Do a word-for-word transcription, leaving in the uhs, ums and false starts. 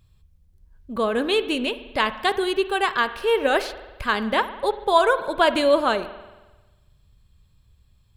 গরমের দিনে টাটকা তৈরি করা আখের রস ঠান্ডা ও পরম উপাদেয় হয়।